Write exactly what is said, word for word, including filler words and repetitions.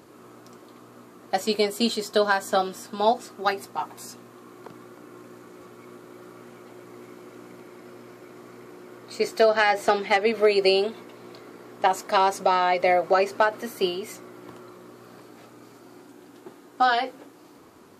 As you can see, she still has some small white spots. She still has some heavy breathing that's caused by their white spot disease. But